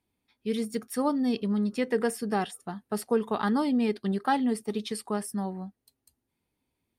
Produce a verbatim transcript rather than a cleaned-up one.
Юрисдикционные иммунитеты государства, поскольку оно имеет уникальную историческую основу.